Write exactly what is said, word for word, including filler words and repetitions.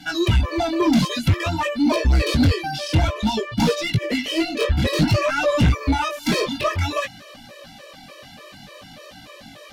I like my moves, I like my women. Short, low budget, and independent. I like my fit like I like